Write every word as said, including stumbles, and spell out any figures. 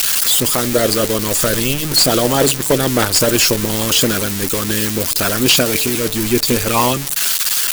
سخن در زبان آفرین. سلام عرض میکنم محضر شما شنوندگان محترم شبکه رادیویی تهران.